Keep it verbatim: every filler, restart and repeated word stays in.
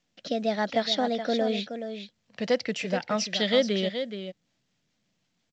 qu'il y a des rappeurs sur l'écologie. Peut-être que tu vas inspirer des...